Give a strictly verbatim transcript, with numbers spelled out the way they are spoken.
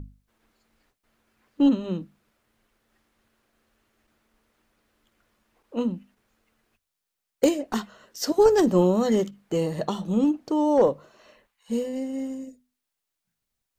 うんうん。うん。え、あ、そうなのあれって。あ、本当。へえ。